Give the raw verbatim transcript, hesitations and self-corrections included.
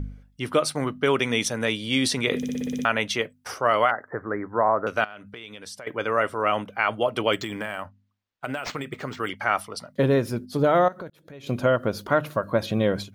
you've got someone with building these and they're using it to manage it proactively rather than being in a state where they're overwhelmed. And what do I do now? And that's when it becomes really powerful, isn't it? It is. So our occupational therapists, part of our questionnaire is